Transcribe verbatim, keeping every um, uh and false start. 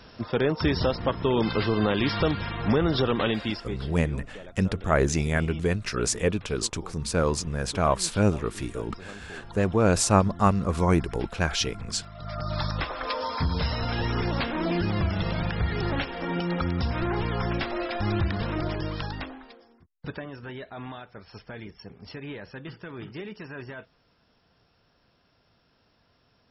Конференции со спортовым журналистом, менеджером олимпийской. When enterprising and adventurous editors took themselves and their staffs further afield, there were some unavoidable clashings. Питание задає аматор со столицы. Сергей, особисто вы делите за взят